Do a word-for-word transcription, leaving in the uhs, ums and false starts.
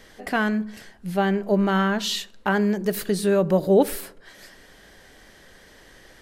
kan van hommage aan de friseurberuf.